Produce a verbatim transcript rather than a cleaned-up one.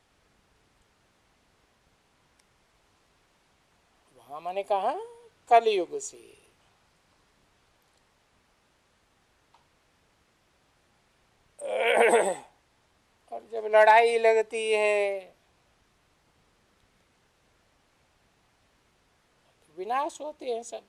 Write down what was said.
वहां मैंने कहा कलयुग से। और जब लड़ाई लगती है तो विनाश होते हैं सब।